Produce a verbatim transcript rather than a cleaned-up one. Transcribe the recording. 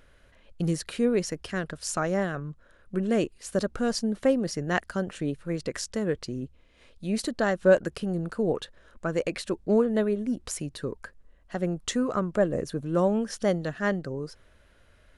in his curious account of Siam, relates that a person famous in that country for his dexterity used to divert the king in court by the extraordinary leaps he took, having two umbrellas with long slender handles,